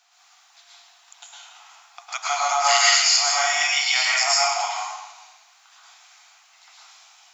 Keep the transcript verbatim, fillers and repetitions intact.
До конца жизни своей я не забуду.